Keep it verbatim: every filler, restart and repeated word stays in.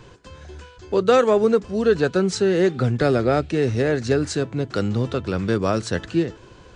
पोद्दार बाबू ने पूरे जतन से एक घंटा लगा के हेयर जेल से अपने कंधों तक लंबे बाल सेट किए